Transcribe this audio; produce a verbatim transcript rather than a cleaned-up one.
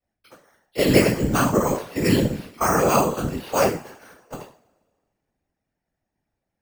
A limited number of civilians are allowed on this flight.